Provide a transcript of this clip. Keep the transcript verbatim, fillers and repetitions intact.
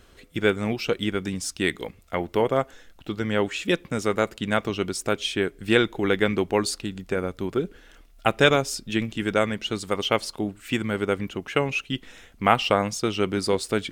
Ireneusza Iredyńskiego, autora, który miał świetne zadatki na to, żeby stać się wielką legendą polskiej literatury, a teraz dzięki wydanej przez warszawską firmę wydawniczą książki ma szansę, żeby zostać